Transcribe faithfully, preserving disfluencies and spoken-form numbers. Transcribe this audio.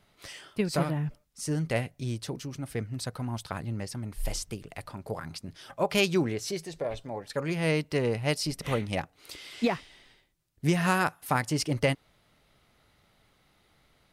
Det er jo så, det, der. Siden da, i to tusind og femten, så kom Australien med som en fast del af konkurrencen. Okay, Julie, sidste spørgsmål. Skal du lige have et, uh, have et sidste point her? Ja. Vi har faktisk en dansk